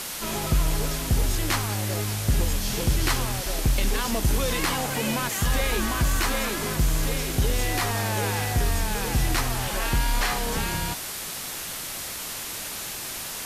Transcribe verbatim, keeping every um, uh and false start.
And I'ma put it on for my state, my state. Yeah.